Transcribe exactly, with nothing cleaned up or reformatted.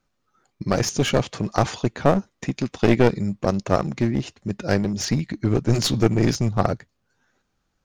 Meisterschaft von Afrika, Titelträger im Bantamgewicht mit einem Sieg über den Sudanesen Hag.